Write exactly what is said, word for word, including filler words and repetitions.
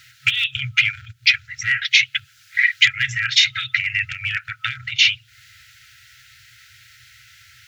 Chi in più? C'è un esercito. C'è un esercito che nel duemilaquattordici